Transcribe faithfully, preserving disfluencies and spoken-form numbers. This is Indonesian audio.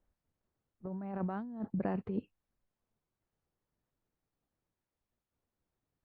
Lumer banget berarti.